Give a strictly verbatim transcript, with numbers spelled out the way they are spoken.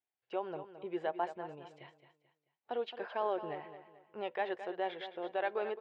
В темном и безопасном месте. Ручка холодная. Мне кажется даже, что дорогой металл